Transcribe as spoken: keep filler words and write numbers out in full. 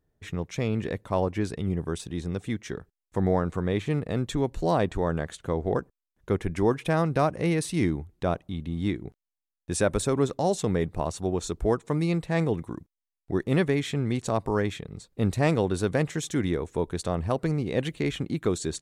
change at colleges and universities in the future. For more information and to apply to our next cohort, go to georgetown dot a s u dot e d u. This episode was also made possible with support from the Entangled Group, where innovation meets operations. Entangled is a venture studio focused on helping the education ecosystem